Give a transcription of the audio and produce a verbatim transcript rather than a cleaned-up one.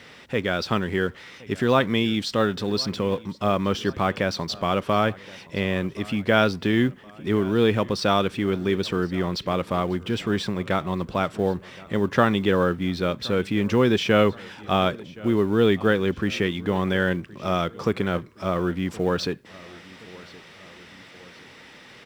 Hey guys, Hunter here. If you're like me, you've started to listen to uh, most of your podcasts on Spotify. And if you guys do, it would really help us out if you would leave us a review on Spotify. We've just recently gotten on the platform and we're trying to get our reviews up. So if you enjoy the show, uh, we would really greatly appreciate you going there and uh, clicking a, a review for us. It